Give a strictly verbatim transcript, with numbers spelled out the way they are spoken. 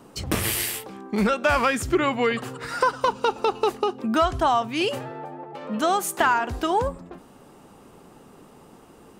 No dawaj, spróbuj. Gotowi? Do startu?